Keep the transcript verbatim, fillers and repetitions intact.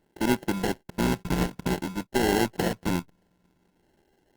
kuri Quebec, igitero cyateye